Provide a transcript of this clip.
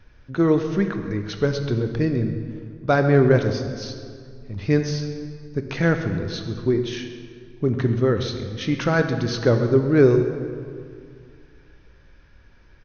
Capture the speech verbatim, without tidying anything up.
Girl frequently expressed an opinion by mere reticence, and hence the carefulness with which, when conversing, she tried to discover the real